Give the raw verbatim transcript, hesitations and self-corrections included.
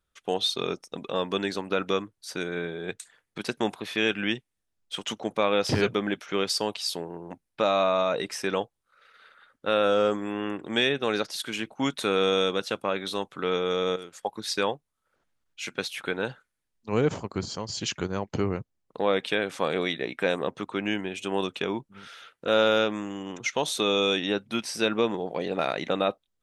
Je pense euh, un un bon exemple d'album. C'est peut-être mon préféré de lui, surtout comparé à ses Ok. albums les plus récents qui sont pas excellents. Euh, mais dans les artistes que j'écoute, euh, bah tiens par exemple euh, Franck Océan, je sais pas si tu connais. Ouais, Franco-Océan, si je connais un peu, ouais. Ouais, ok. Enfin, oui, il est quand même un peu connu, mais je demande au cas où. Mm. Euh, je pense euh, il y a deux de ses albums. Bon, il y en a, il en a